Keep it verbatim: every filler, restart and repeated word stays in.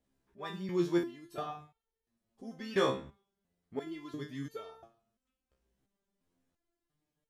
when he was with Utah? Who beat him when he was with Utah?